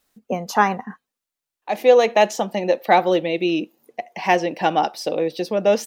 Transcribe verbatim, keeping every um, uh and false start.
in China. I feel like that's something that probably maybe hasn't come up. So it was just one of those